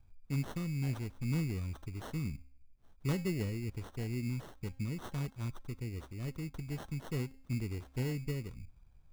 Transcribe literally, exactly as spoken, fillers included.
in some measure familiarized to the scene, led the way with a steadiness that no slight obstacle was likely to disconcert into this very building.